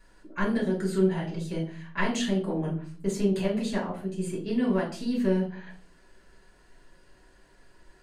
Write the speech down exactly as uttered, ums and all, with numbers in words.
andere gesundheitliche Einschränkungen. Deswegen kämpfe ich ja auch für diese innovative